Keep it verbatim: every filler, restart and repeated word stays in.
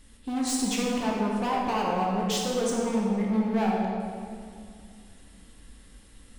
He used to drink out of a flat bottle on which there was a name written in red.